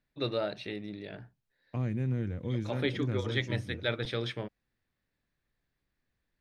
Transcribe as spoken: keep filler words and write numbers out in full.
Bu da daha şey değil ya. Aynen öyle. O Kafayı yüzden çok biraz daha yoracak şey yapıyorlar. mesleklerde çalışmam.